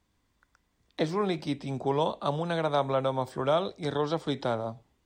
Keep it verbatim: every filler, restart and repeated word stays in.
És un líquid incolor amb un agradable aroma floral i rosa afruitada.